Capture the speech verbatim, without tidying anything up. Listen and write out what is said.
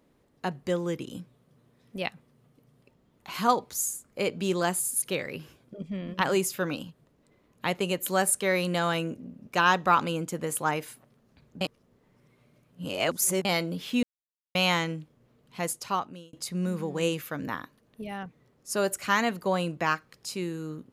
ability. Yeah. Helps it be less scary, mm-hmm. at least for me. I think it's less scary knowing God brought me into this life. And human man has taught me to move away from that. Yeah. So it's kind of going back to